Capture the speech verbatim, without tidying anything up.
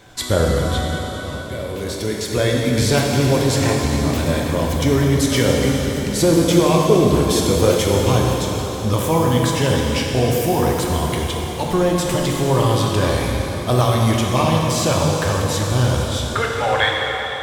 Experiment. Goal is to explain exactly what is happening on an aircraft during its journey, so that you are almost a virtual pilot. The foreign exchange, or forex market, operates twenty-four hours a day, allowing you to buy and sell currency pairs. Good morning.